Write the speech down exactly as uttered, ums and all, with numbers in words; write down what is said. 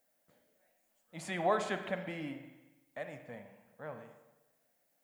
You see, worship can be anything, really.